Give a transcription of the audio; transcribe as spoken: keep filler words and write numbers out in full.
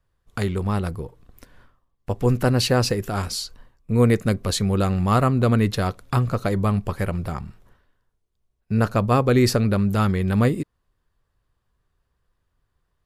ay lumalago. Papunta na siya sa itaas, ngunit nagpasimulang maramdaman ni Jack ang kakaibang pakiramdam. Nakababalis ang damdamin na may